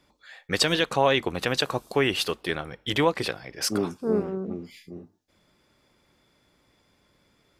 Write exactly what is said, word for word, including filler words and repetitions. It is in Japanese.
めちゃめちゃ可愛い子、めちゃめちゃかっこいい人っていうのはいるわけじゃないですか。うんうんうんうん。